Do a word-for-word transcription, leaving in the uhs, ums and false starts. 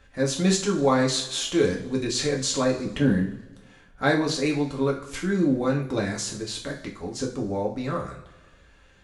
As Mister Weiss stood with his head slightly turned, I was able to look through one glass of his spectacles at the wall beyond.